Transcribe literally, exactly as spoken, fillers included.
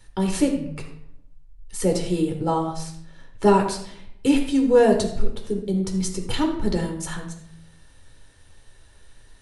"I think," said he at last, "that if you were to put them into Mister Camperdown's hands—"